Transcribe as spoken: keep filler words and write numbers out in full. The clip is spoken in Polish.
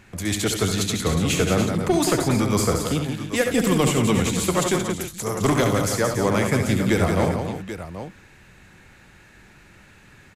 dwieście czterdzieści koni, siedem i pół sekundy do setki. I jak nie trudno się domyślić, to właśnie ta druga wersja była najchętniej wybierana.